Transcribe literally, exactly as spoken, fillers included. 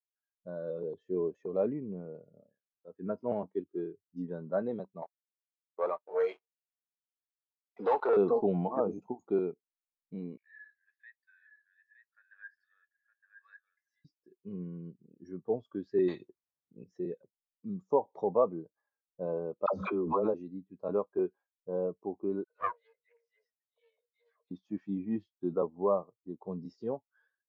heu, sur sur la Lune, heu, ça fait maintenant quelques dizaines d'années maintenant. Voilà. Oui. Donc heu, Donc pour moi, je trouve que, mmh, mmh, je pense que c'est c'est, mmh, fort probable, heu, parce que voilà, j'ai dit tout à l'heure que, heu, pour que il suffit juste d'avoir des conditions.